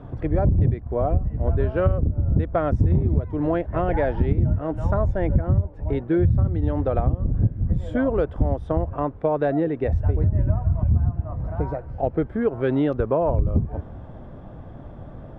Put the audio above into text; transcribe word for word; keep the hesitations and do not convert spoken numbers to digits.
contribuables québécois ont déjà dépensé, ou à tout le moins engagé, entre cent cinquante et deux cents millions de dollars sur le tronçon entre Port-Daniel et Gaspé. Exact. On ne peut plus revenir de bord, là.